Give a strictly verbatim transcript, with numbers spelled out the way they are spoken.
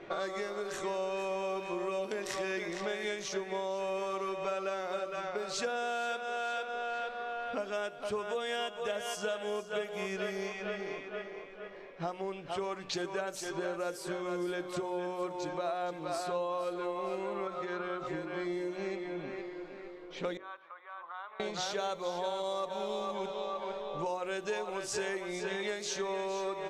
اگه میخوام راه خیمه شما رو بلند بشم فقط تو باید دستمو بگیری، همونطور که دست رسول ترک و امثال اون رو گرفتیم. شاید این شبها بود وارد حسینیه شد،